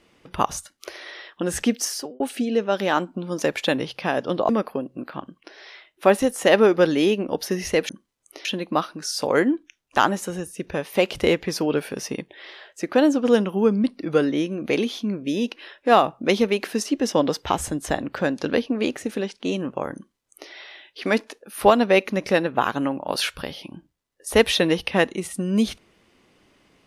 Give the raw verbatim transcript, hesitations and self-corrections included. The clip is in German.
passt. Und es gibt so viele Varianten von Selbstständigkeit und auch immer gründen kann. Falls Sie jetzt selber überlegen, ob Sie sich selbstständig machen sollen, dann ist das jetzt die perfekte Episode für Sie. Sie können so ein bisschen in Ruhe mit überlegen, welchen Weg, ja, welcher Weg für Sie besonders passend sein könnte, welchen Weg Sie vielleicht gehen wollen. Ich möchte vorneweg eine kleine Warnung aussprechen. Selbstständigkeit ist nicht